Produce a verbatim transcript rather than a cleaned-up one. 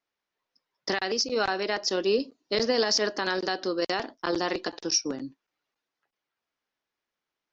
Tradizio aberats hori ez dela zertan aldatu behar aldarrikatu zuen.